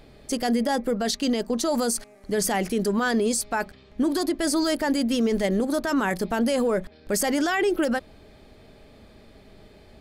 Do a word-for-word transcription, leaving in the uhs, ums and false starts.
si kandidat për Bashkinë e Kuçovës, ndërsa Altin Tumani, SPAK, nuk do t'i pezulloj kandidimin dhe nuk do t'a marrë të pandehur. Për Salillarin, kryebashkiaria